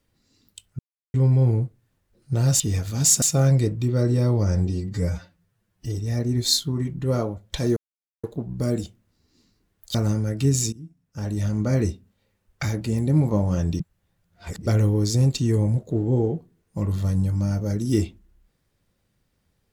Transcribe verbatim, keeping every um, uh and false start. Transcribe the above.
Lumu Nansiyeva asanga eddiba lya Wandiga eryali lisuuliddwa awo ttayo ku bbali. Kyala amagezi alyambale agende mu Bawandiga balowooze nti y'omu ku bo oluvannyuma abalye.